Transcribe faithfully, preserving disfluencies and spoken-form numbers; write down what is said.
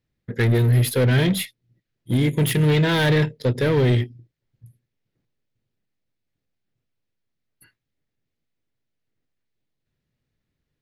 Aprendi no restaurante e continuei na área, tô até hoje.